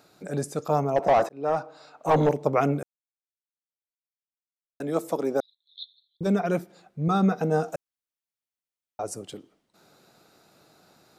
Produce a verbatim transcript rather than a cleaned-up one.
الاستقامة على طاعة الله أمر طبعا أن يوفق لذلك. بدنا نعرف ما معنى عز وجل.